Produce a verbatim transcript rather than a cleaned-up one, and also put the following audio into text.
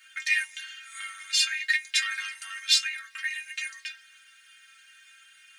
I did, uh, so you can try it out anonymously or create an account.